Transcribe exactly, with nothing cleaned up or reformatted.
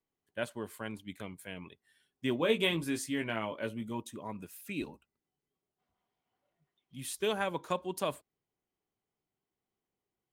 That's where friends become family. The away games this year now, as we go to on the field, you still have a couple tough